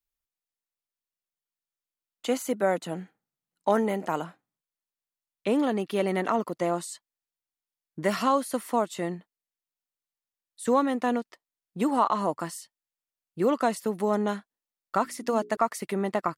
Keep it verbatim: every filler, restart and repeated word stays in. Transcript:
Jessie Burton, Onnen talo. Englanninkielinen alkuteos. The House of Fortune. Suomentanut Juha Ahokas. Julkaistu vuonna kaksituhattakaksikymmentäkaksi.